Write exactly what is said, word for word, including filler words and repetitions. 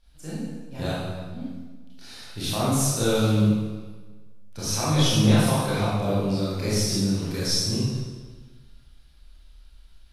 Sinn? Ja. ja. Ich fand's, ähm, das haben wir schon mehrfach gehabt bei unseren Gästinnen und Gästen.